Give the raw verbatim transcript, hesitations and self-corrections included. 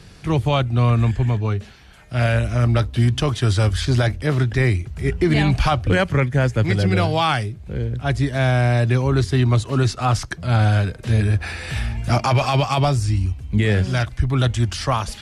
Throw forward, no, no, Puma boy. Uh, and I'm like, do you talk to yourself? She's like, every day, even yeah. in public. We are broadcaster. You know why? Yeah. Uh, they always say you must always ask uh, the, uh, about, about, about you. Yes. Like people that you trust.